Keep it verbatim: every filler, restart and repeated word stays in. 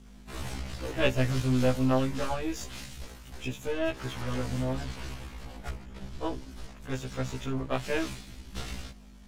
Okay, take them to level nine, guys. Which is fair, because we're on level nine. Oh, there's the press the turret back out.